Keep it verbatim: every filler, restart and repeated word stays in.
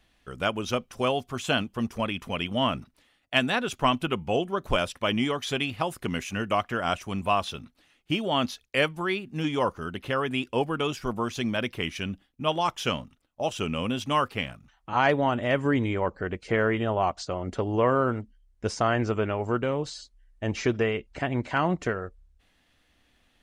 That was up twelve percent from twenty twenty-one. And that has prompted a bold request by New York City Health Commissioner Doctor Ashwin Vasan. He wants every New Yorker to carry the overdose-reversing medication naloxone, also known as Narcan. I want every New Yorker to carry naloxone to learn the signs of an overdose, and should they encounter